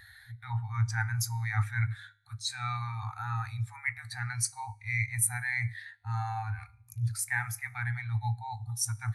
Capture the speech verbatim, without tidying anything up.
channels हो या फिर कुछ इंफॉर्मेटिव चैनल्स को ये सारे स्कैम्स के बारे में लोगों को कुछ सतर्क